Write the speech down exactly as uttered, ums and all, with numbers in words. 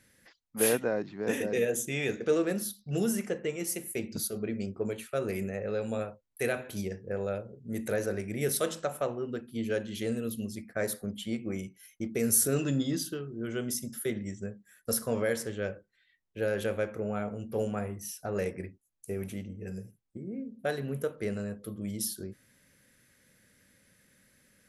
Verdade, É verdade. assim mesmo. Pelo menos música tem esse efeito sobre mim, como eu te falei, né? Ela é uma terapia, ela me traz alegria. Só de estar falando aqui já de gêneros musicais contigo e, e pensando nisso, eu já me sinto feliz, né? Nossa conversa já, já, já vai para um, ar- um tom mais alegre, eu diria, né? E vale muito a pena, né? Tudo isso.